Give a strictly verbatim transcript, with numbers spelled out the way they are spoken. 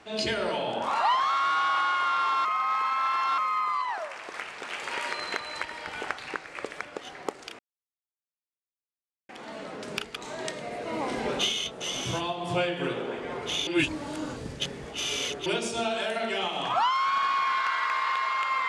Carol. Prom favorite. Melissa Aragon.